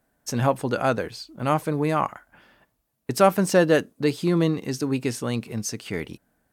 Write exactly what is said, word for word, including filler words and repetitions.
and helpful to others, and often we are. It's often said that the human is the weakest link in security.